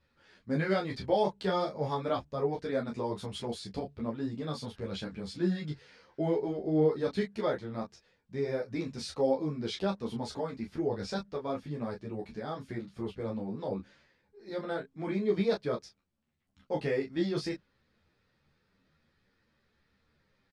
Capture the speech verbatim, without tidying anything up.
Men nu är han ju tillbaka och han rattar återigen ett lag som slåss i toppen av ligorna, som spelar Champions League. Och, och, och jag tycker verkligen att det, det inte ska underskattas, och man ska inte ifrågasätta varför United åker till Anfield för att spela noll noll. Jag menar, Mourinho vet ju att okej, okay, vi och sitt